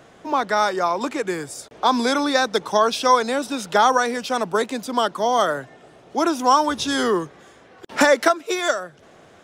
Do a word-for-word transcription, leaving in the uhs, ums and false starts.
Oh my God, y'all, look at this. I'm literally at the car show and there's this guy right here trying to break into my car. What is wrong with you? Hey, come here.